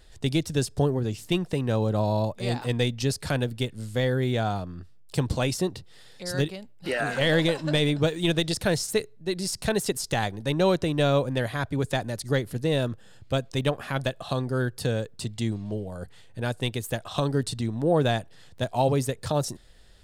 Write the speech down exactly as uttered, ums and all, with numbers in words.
they get to this point where they think they know it all, and, yeah. and they just kind of get very um, complacent, arrogant, so they, yeah, arrogant maybe, but you know they just kind of sit, they just kind of sit stagnant. They know what they know, and they're happy with that, and that's great for them. But they don't have that hunger to to do more, and I think it's that hunger to do more that that always that constant.